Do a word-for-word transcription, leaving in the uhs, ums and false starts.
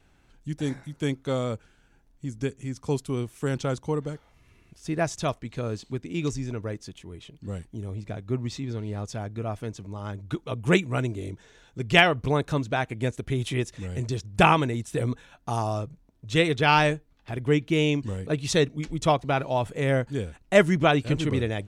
You think you think uh, he's de- he's close to a franchise quarterback? See, that's tough because with the Eagles, he's in a right situation. Right. You know, he's got good receivers on the outside, good offensive line, good, a great running game. LeGarrette Blount comes back against the Patriots right. and just dominates them. Uh, Jay Ajayi had a great game. Right. Like you said, we, we talked about it off air. Yeah. Everybody contributed in that